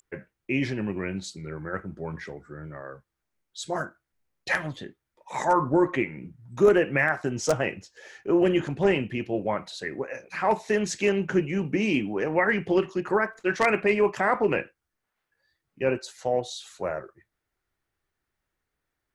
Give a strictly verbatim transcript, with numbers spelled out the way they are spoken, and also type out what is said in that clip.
Asian immigrants and their American-born children are smart, talented, hardworking, good at math and science. When you complain, people want to say, how thin-skinned could you be? Why are you politically correct? They're trying to pay you a compliment. Yet it's false flattery.